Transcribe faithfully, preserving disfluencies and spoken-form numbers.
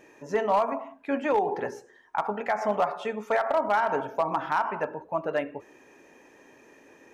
dezenove que o de outras. A publicação do artigo foi aprovada de forma rápida por conta da importância